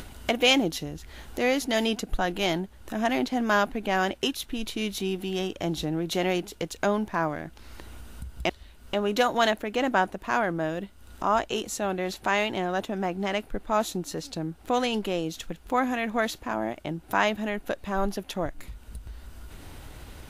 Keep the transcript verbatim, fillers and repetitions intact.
Advantages. There is no need to plug in. The one hundred ten mile per gallon H P two G V eight engine regenerates its own power. And, and we don't want to forget about the power mode. All eight cylinders firing an electromagnetic propulsion system, fully engaged with four hundred horsepower and five hundred foot-pounds of torque.